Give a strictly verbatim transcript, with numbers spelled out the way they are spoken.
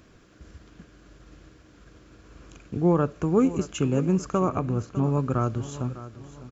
город твой из челябинского областного градуса